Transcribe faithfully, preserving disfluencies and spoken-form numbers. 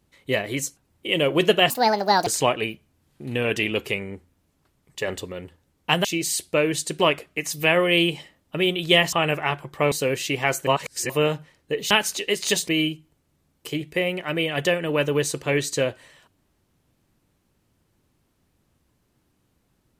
Yeah, he's, you know, with the best will in the world, a slightly nerdy-looking gentleman. And she's supposed to, like, it's very, I mean, yes, kind of apropos, so she has the black silver, that she, that's, it's just be keeping. I mean, I don't know whether we're supposed to